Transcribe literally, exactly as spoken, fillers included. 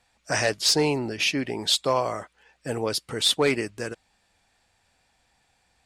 I had seen The Shooting Star and was persuaded that